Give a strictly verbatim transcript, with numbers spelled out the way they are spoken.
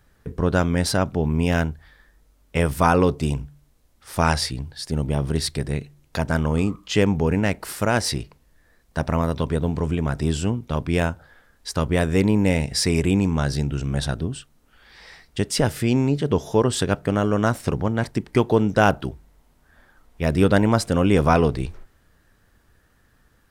Πρώτα μέσα από μια ευάλωτη φάση στην οποία βρίσκεται, κατανοεί και μπορεί να εκφράσει τα πράγματα τα οποία τον προβληματίζουν, τα οποία, στα οποία δεν είναι σε ειρήνη μαζί τους μέσα τους, και έτσι αφήνει και το χώρο σε κάποιον άλλον άνθρωπο να έρθει πιο κοντά του. Γιατί όταν είμαστε όλοι ευάλωτοι,